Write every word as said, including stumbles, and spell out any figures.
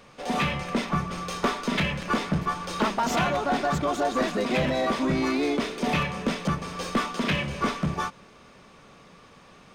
Han pasado tantas cosas desde que me fui.